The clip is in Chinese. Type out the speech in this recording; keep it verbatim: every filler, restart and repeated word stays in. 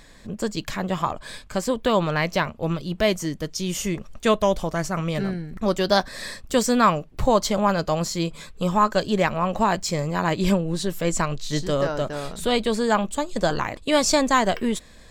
自己看就好了。可是对我们来讲，我们一辈子的积蓄就都投在上面了、嗯、我觉得就是那种破千万的东西，你花个一两万块请人家来验屋是非常值得的, 值得的。所以就是让专业的来，因为现在的预